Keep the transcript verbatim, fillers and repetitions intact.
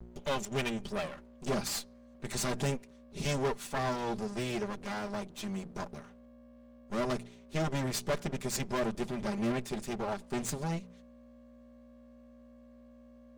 of winning player. Yes, because I think he would follow the lead of a guy like Jimmy Butler. Well, like, he would be respected because he brought a different dynamic to the table offensively.